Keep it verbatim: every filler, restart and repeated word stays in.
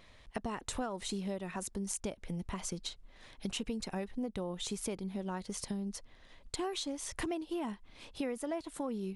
About twelve she heard her husband's step in the passage, and tripping to open the door, she said in her lightest tones, "Tertius, come in here. Here is a letter for you."